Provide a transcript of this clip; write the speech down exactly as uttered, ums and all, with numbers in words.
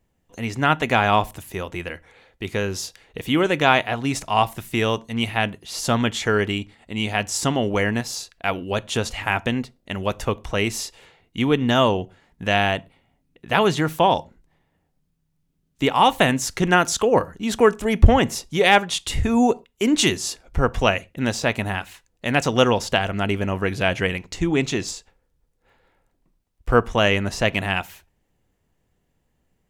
And he's not the guy off the field either, because if you were the guy at least off the field and you had some maturity and you had some awareness at what just happened and what took place, you would know that that was your fault. The offense could not score. You scored three points. You averaged two inches per play in the second half. And that's a literal stat. I'm not even over-exaggerating. Two inches per play in the second half.